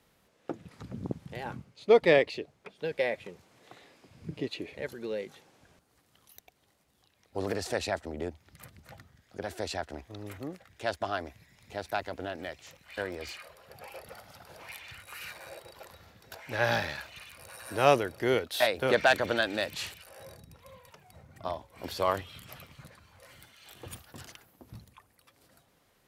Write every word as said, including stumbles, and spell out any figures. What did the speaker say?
Yeah. Snook action. Snook action. Get you. Everglades. Well, look at this fish after me, dude. Look at that fish after me. Mm-hmm. Cast behind me. Cast back up in that niche. There he is. Nah. Another good Hey, stuff. Get back up in that niche. Oh, I'm sorry.